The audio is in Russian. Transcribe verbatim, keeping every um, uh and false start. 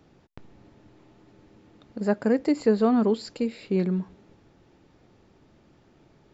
закрытый сезон русский фильм